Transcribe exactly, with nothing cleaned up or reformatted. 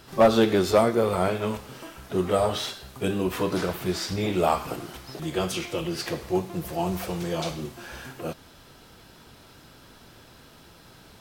Was er gesagt hat, Heino, du darfst, wenn du fotografierst, nie lachen. Die ganze Stadt ist kaputt, ein Freund von mir hat